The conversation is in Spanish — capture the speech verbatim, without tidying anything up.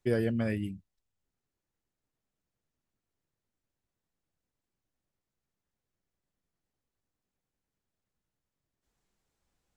vida allá en Medellín.